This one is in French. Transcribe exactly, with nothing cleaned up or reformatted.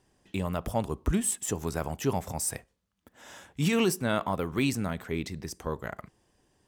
et en apprendre plus sur vos aventures en français. You, listener, are the reason I created this program.